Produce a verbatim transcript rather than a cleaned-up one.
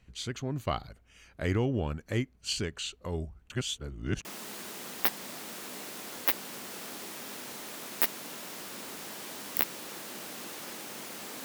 six one five, eight oh one, eight six oh.